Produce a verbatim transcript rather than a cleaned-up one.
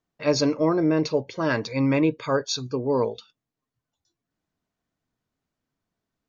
as an ornamental plant in many parts of the world.